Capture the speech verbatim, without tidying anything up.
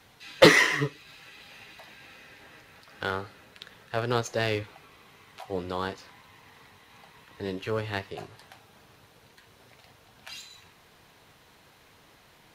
uh, have a nice day or night, and enjoy hacking.